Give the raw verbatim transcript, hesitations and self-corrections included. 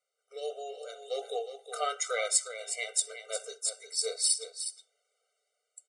global and local contrast enhancement methods exist.